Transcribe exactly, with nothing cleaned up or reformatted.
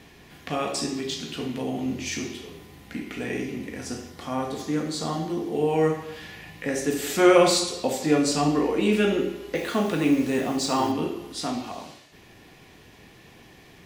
parts in which the trombone should be playing as a part of the ensemble or as the first of the ensemble or even accompanying the ensemble somehow.